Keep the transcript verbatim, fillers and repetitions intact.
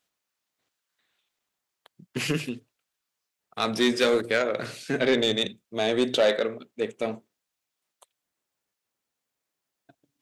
आप जीत जाओगे क्या? अरे नहीं नहीं, मैं भी ट्राई करूंगा, देखता हूँ।